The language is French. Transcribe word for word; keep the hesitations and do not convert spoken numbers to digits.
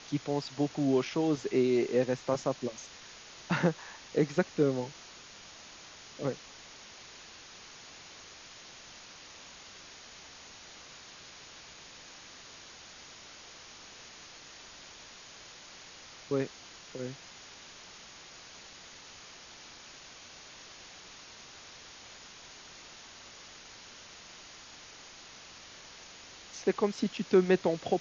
qui pense beaucoup aux choses et, et reste à sa place. Exactement. Ouais. Ouais. Ouais. C'est comme si tu te mets ton propre